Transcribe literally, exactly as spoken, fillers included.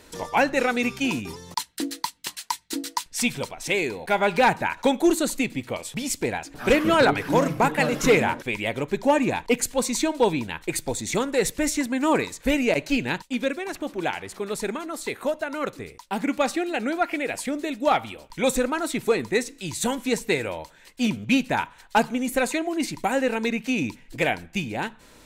Oval de Ramiriquí. Ciclopaseo, cabalgata, concursos típicos, vísperas, premio a la mejor vaca lechera, feria agropecuaria, exposición bovina, exposición de especies menores, feria equina y verbenas populares con los hermanos C J Norte. Agrupación La Nueva Generación del Guavio, los hermanos Cifuentes y Son Fiestero. Invita, Administración Municipal de Ramiriquí, garantía